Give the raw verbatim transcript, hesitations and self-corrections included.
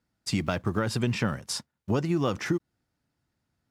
To you by Progressive Insurance. Whether you love true